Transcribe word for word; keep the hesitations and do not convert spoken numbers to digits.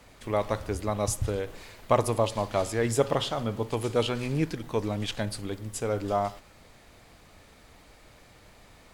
latach to jest dla nas bardzo ważna okazja i zapraszamy, bo to wydarzenie nie tylko dla mieszkańców Legnicy, ale dla